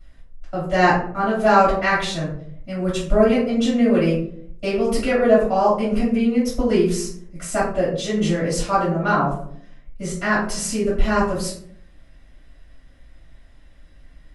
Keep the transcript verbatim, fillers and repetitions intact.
of that unavowed action in which brilliant ingenuity, able to get rid of all inconvenient beliefs except that ginger is hot in the mouth, is apt to see the path of